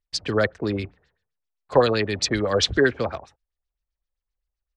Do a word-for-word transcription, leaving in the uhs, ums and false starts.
is directly correlated to our spiritual health.